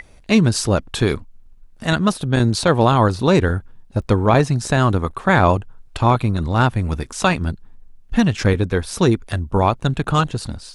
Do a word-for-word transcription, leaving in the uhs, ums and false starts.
Amos slept too, and it must have been several hours later that the rising sound of a crowd, talking and laughing with excitement, penetrated their sleep and brought them to consciousness.